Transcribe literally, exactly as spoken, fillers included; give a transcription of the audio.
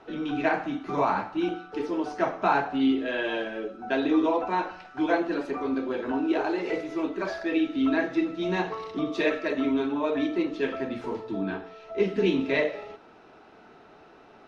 Immigrati croati che sono scappati eh, dall'Europa durante la seconda guerra mondiale e si sono trasferiti in Argentina in cerca di una nuova vita, in cerca di fortuna. E il Trinche